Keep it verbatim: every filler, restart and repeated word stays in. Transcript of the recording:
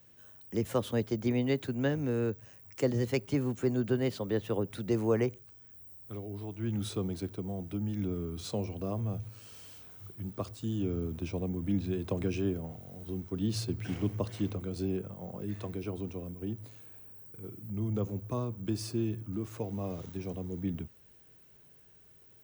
Les forces ont été diminuées tout de même. Euh, quels effectifs vous pouvez nous donner, sans bien sûr tout dévoiler? Alors aujourd'hui, nous sommes exactement deux mille cent gendarmes. Une partie euh, des gendarmes mobiles est engagée en, en zone police et puis l'autre partie est engagée en, est engagée en zone gendarmerie. Euh, nous n'avons pas baissé le format des gendarmes mobiles de